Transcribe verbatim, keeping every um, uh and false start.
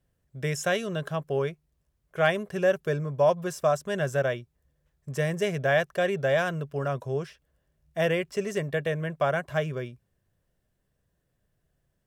देसाई उन खां पोइ crime thriller film Bob बिस्वास में नज़र आई, जंहिं जे हिदायतकारी दया अन्नपूर्णा घोष ऐं रेड चिलीज़ एंटरटेनमेंट पारां ठाही वेई।